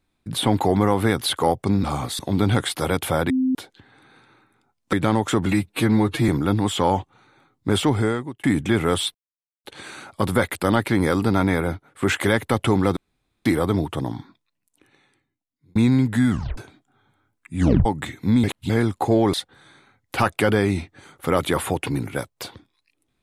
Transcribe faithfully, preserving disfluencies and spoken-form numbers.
som kommer av vetskapen om den högsta rättfärdighet. Böjde han också blicken mot himlen och sa med så hög och tydlig röst att väktarna kring elden här nere förskräckta tumlade och stirrade mot honom. Min Gud, jag, Mikael Kåls, tackar dig för att jag fått min rätt.